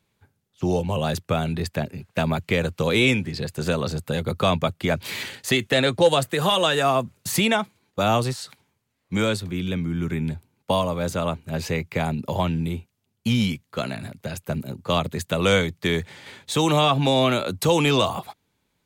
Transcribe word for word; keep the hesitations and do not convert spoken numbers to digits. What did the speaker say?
suomalaisbändistä. Tämä kertoo entisestä sellaisesta, joka comebackia sitten kovasti halajaa. Sinä pääosissa, myös Ville Myllyrin, Paula Vesala sekä Anni Iikkanen tästä kaartista löytyy. Sun hahmo on Tony Love.